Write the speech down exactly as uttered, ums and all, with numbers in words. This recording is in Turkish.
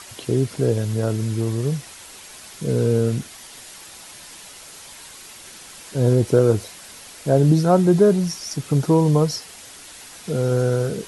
Keyifle yani yardımcı olurum. Ee, evet evet. Yani biz hallederiz. Sıkıntı olmaz. Ee,